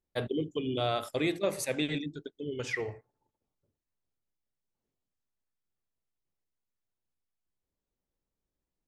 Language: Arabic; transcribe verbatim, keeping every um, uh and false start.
يقدموا لكم الخريطه في سبيل ان انتوا تقدموا المشروع.